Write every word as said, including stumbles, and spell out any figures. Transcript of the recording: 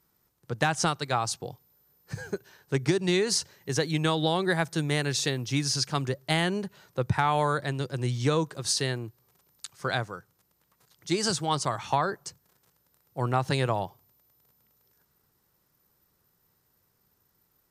But that's not the gospel. The good news is that you no longer have to manage sin. Jesus has come to end the power and the, and the yoke of sin forever. Jesus wants our heart or nothing at all.